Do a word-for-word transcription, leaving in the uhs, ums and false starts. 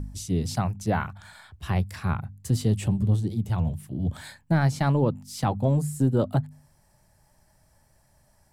写上架、排卡，这些全部都是一条龙服务。那像如果小公司的呃。